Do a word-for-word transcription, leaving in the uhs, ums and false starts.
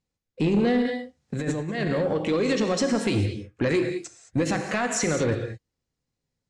είναι δεδομένο ότι ο ίδιος ο Βασέ θα φύγει. Δηλαδή δεν θα κάτσει να το δει.